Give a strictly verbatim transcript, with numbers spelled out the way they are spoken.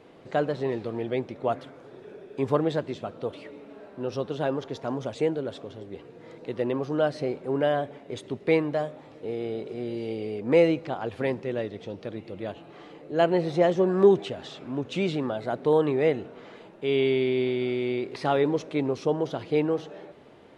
Caldas en el dos mil veinticuatro, informe satisfactorio. Nosotros sabemos que estamos haciendo las cosas bien, que tenemos una, una estupenda eh, eh, médica al frente de la dirección territorial. Las necesidades son muchas, muchísimas, a todo nivel. Eh, sabemos que no somos ajenos